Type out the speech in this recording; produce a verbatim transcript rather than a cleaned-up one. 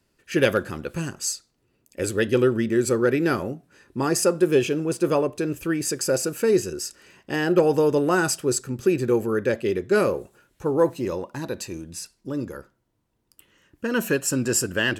should ever come to pass. As regular readers already know, my subdivision was developed in three successive phases, and although the last was completed over a decade ago, parochial attitudes linger. Benefits and disadvantages